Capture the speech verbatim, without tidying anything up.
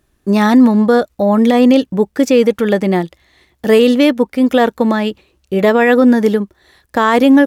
ഞാൻ മുമ്പ് ഓൺലൈനിൽ ബുക്ക് ചെയ്തിട്ടുള്ളതിനാൽ റെയിൽവേ ബുക്കിംഗ് ക്ലാർക്കുമായി ഇടപഴകുന്നതിലും കാര്യങ്ങൾ